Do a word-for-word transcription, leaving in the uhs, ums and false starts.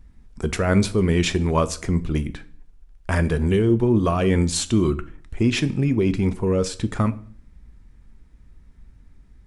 The transformation was complete, and a noble lion stood patiently waiting for us to come.